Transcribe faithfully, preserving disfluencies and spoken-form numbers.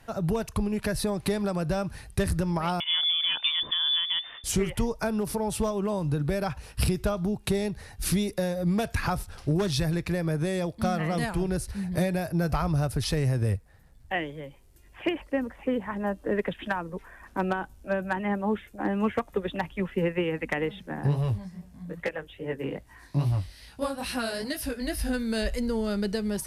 بوات كومونيكاسيون كامله مدام تخدم مع سورتو انه فرانسوا اولاند البارح خطابه كان في متحف ووجه الكلام هذايا وقال راهو تونس انا ندعمها في الشيء هذا. اي اي صحيح كلامك صحيح، احنا هذاك باش نعملوا، اما معناها ماهوش ماهوش وقته باش نحكيو في هذايا، هذاك علاش ما ما تكلمتش في هذايا. واضح. نفهم نفهم انه مدام